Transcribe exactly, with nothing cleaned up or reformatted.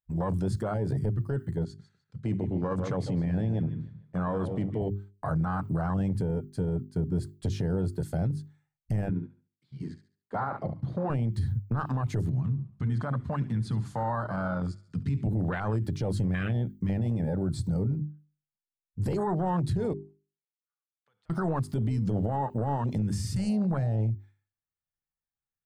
love this guy is a hypocrite, because the people who love Chelsea Manning and, and all those people are not rallying to to to this to Shera's defense. And he's got a point, not much of one, but he's got a point insofar as the people who rallied to Chelsea Manning, Manning and Edward Snowden, they were wrong too. But Tucker wants to be the wrong, wrong in the same way